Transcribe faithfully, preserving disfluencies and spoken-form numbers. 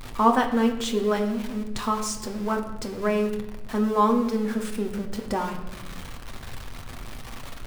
All that night she lay and tossed and wept and raved and longed in her fever to die.